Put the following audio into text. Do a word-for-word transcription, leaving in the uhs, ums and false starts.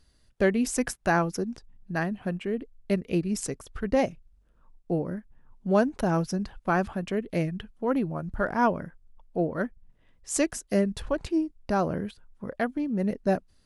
thirty-six thousand nine hundred eighty-six per day, or one thousand five hundred forty-one per hour, or six and twenty dollars for every minute that